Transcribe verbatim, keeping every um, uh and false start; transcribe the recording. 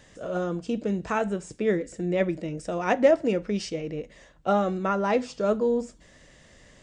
um, keeping positive spirits and everything. So I definitely appreciate it. Um, my life struggles,